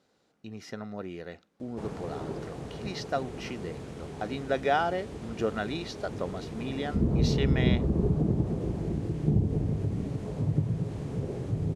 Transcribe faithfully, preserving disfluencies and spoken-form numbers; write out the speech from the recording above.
iniziano a morire uno dopo l'altro. Chi li sta uccidendo? Ad indagare un giornalista, Thomas Millian, insieme